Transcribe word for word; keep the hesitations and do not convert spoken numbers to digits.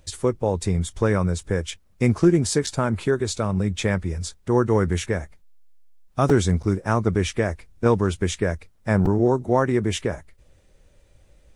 Football teams play on this pitch, including six-time Kyrgyzstan League champions, Dordoy Bishkek. Others include Alga Bishkek, Ilbers Bishkek, and Ruor Guardia Bishkek.